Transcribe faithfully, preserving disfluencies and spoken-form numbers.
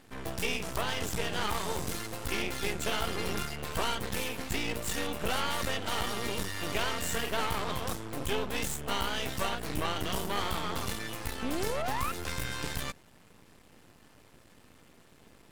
Ich weiß genau, ich bin dran, fang ich dir zu glauben an. Ganz egal, du bist einfach Mann, oh Mann.